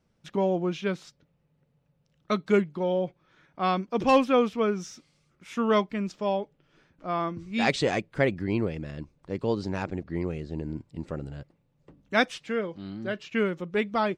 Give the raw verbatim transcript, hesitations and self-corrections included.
goal was just a good goal. Um, Opozo's was Sorokin's fault. Um, he, Actually, I credit Greenway, man. That goal doesn't happen if Greenway isn't in, in front of the net. That's true. Mm-hmm. That's true. If a big guy